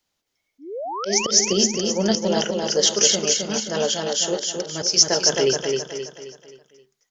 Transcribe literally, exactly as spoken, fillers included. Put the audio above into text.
És descrit en algunes de les rutes d'excursionisme de la zona sud del Massís del Carlit.